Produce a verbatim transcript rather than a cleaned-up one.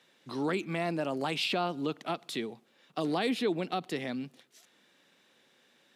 great man that Elisha looked up to. Elijah went up to him,